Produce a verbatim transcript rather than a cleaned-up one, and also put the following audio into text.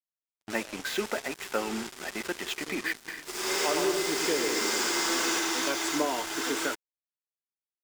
Making Super eight film ready for distribution. I'm not concerned. That's smart because that's